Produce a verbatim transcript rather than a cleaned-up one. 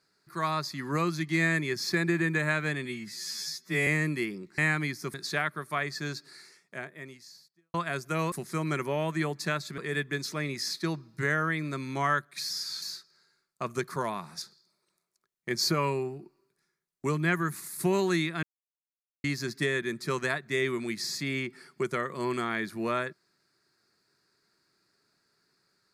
cross, he rose again, he ascended into heaven, and he's standing. He's the sacrifices, uh, and he's still, as though fulfillment of all the Old Testament, it had been slain, he's still bearing the marks of the cross. And so we'll never fully understand what Jesus did until that day when we see with our own eyes what